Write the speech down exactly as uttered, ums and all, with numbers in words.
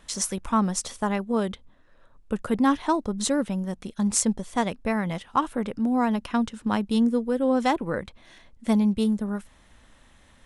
anxiously promised that I would, but could not help observing that the unsympathetic baronet offered it more on account of my being the widow of Edward than in being the